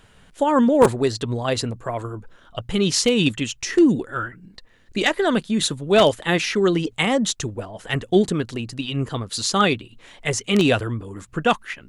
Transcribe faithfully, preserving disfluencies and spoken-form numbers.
Far more of wisdom lies in the proverb, "A penny saved is two earned." The economic use of wealth as surely adds to wealth and ultimately to the income of society as any other mode of production.